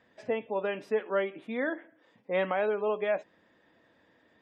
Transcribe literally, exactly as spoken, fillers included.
tank will then sit right here, and my other little gas